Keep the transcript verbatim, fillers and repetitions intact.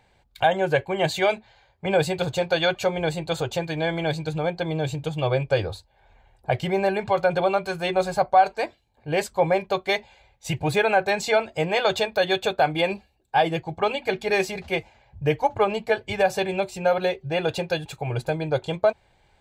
Años de acuñación: mil novecientos ochenta y ocho, mil novecientos ochenta y nueve, mil novecientos noventa, mil novecientos noventa y dos. Aquí viene lo importante. Bueno, antes de irnos a esa parte, les comento que si pusieron atención, en el ochenta y ocho también hay de cuproníquel. Quiere decir que de cuproníquel y de acero inoxidable del ochenta y ocho, como lo están viendo aquí en pantalla,